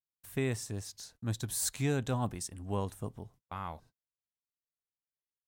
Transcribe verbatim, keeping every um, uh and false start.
fiercest, most obscure derbies in world football. Wow.